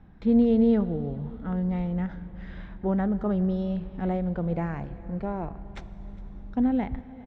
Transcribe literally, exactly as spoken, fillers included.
ที่นี่นี่โอ้โหเอายังไงนะโบนัสมันก็ไม่มีอะไรมันก็ไม่ได้มันก็ก็นั่นแหละ